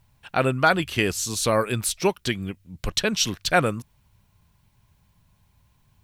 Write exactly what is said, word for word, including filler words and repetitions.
and in many cases are instructing potential tenants